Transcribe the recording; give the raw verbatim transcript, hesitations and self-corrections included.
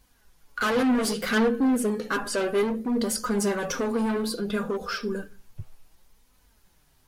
Alle Musikanten sind Absolventen des Konservatoriums und der Hochschule.